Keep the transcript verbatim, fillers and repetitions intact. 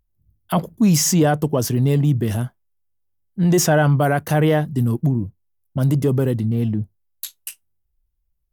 Akwụkwọ isii a tụkwasịrị n'elu ibe ha, ndị sara mbara karịa dị n'okpuru, ma ndị dị obere dị n'elu.